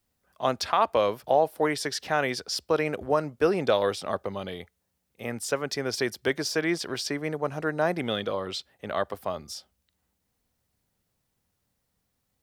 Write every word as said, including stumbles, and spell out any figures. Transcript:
on top of all forty-six counties splitting one billion dollars in ARPA money, and seventeen of the state's biggest cities receiving one hundred ninety million dollars in ARPA funds.